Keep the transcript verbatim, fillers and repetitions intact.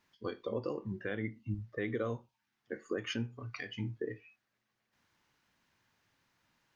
so a total integ integral reflection for catching fish.